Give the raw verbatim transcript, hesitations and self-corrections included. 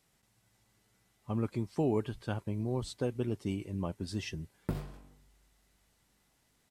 I'm looking forward to having more stability in my position.